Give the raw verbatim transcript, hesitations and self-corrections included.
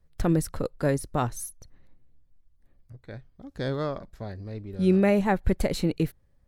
Thomas Cook goes bust. Okay. Okay. Well, fine. Maybe. You may have protection if